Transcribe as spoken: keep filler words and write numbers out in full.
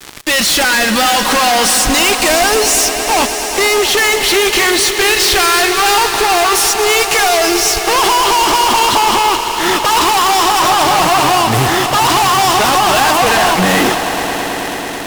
Spitshine Velcro sneakers. Oh, Team Shane Chicken Spitshine Velcro sneakers. Stop laughing at me.